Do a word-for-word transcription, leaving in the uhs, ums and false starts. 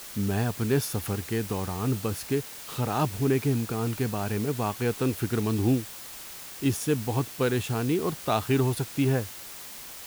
मैं अपने सफ़र के दौरान बस के ख़राब होने के इम्कान के बारे में वाक़ईतन फ़िक्रमंद हूँ। इससे बहुत परेशानी और ताख़ीर हो सकती है।